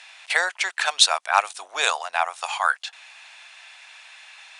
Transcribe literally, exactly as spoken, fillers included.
Character comes up out of the will and out of the heart.